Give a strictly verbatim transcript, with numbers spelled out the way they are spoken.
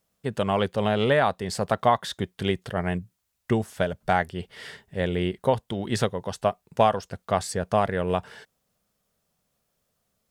Hitona oli tuollainen Leatin sata kaksikymmentä litrainen duffelbagi, eli kohtuu isokokoista varustekassia tarjolla.